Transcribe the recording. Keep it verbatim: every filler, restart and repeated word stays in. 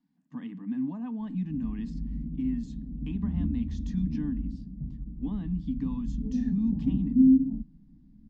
for Abram. And what I want you to notice is Abraham makes two journeys. One, he goes to Canaan.